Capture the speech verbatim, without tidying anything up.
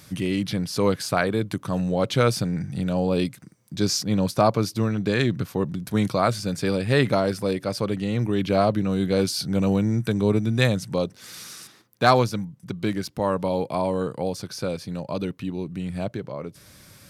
engaged and so excited to come watch us, and you know, like just you know, stop us during the day before between classes and say like, "Hey guys, like I saw the game, great job. You know, you guys are gonna win, then go to the dance." But that was the, the biggest part about our all success. You know, other people being happy about it.